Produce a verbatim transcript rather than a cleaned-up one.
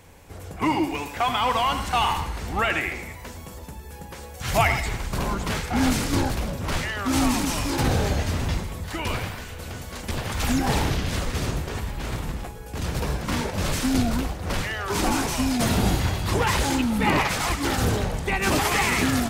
Who will come out on top? Ready. Fight! First attack. Air combo. Good. Air combo. Crash it back! Get him back!